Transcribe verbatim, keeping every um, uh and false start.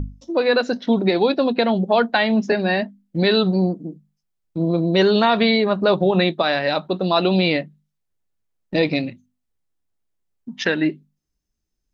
वगैरह से छूट गए। वही तो मैं कह रहा हूँ, बहुत टाइम से मैं मिल म- मिलना भी मतलब हो नहीं पाया है, आपको तो मालूम ही है है कि नहीं। चलिए।